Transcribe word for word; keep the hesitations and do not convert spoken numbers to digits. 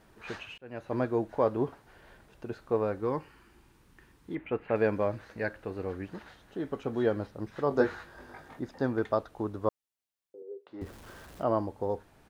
przeczyszczenia samego układu wtryskowego i przedstawiam Wam, jak to zrobić. Czyli potrzebujemy sam środek i w tym wypadku dwa, a mam około